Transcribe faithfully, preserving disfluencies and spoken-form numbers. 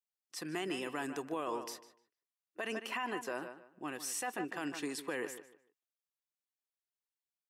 to many around the world. But in Canada, one of seven countries where it's